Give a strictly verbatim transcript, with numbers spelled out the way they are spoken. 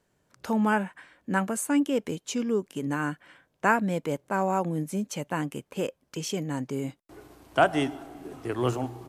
통말 낭바 상계배 줄루기나 다메배 따와 운진 체단게 태 디신난데 다디 디로종